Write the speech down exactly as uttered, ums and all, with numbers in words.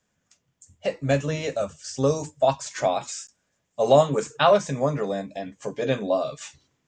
Hit medley of slow foxtrots, along with Alice in Wonderland and Forbidden Love.